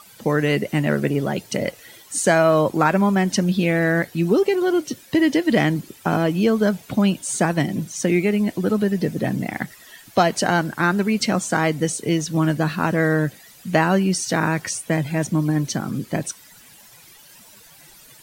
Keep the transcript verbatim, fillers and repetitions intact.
ported and everybody liked it. So a lot of momentum here. You will get a little d- bit of dividend, uh, yield of zero point seven. So you're getting a little bit of dividend there. But um, on the retail side, this is one of the hotter value stocks that has momentum. That's